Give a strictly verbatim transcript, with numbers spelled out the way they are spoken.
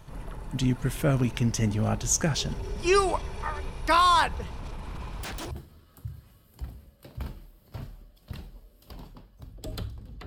Do you prefer we continue our discussion? You are God!